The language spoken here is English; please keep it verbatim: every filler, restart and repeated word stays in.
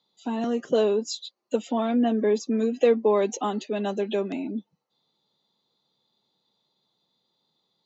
Finally closed, the forum members move their boards onto another domain.